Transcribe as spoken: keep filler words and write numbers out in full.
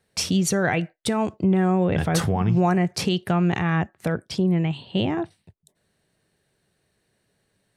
teaser. I don't know if I want to take them at thirteen and a half.